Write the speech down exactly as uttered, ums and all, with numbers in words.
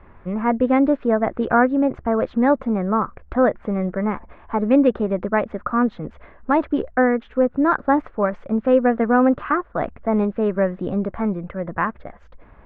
and had begun to feel that the arguments by which Milton and Locke, Tillotson and Burnet had vindicated the rights of conscience might be urged with not less force in favor of the Roman Catholic than in favor of the Independent or the Baptist.